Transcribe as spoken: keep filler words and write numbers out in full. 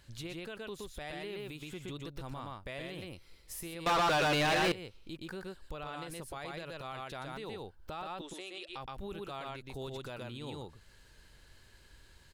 जेकर तुस पैह्ले विश्व युद्ध थमां पैह्लें सेवा करने आह्ले इक पुराने सपाही दा रिकार्ड चांह्दे हो तां तुसें गी आपूं रिकार्ड दी खोज करनी होग।